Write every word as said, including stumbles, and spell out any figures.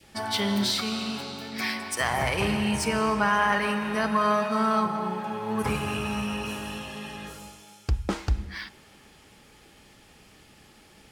珍惜在一九八零的某个屋顶。